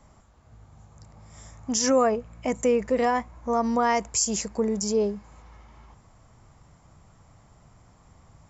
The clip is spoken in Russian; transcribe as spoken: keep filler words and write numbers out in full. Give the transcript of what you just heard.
джой эта игра ломает психику людей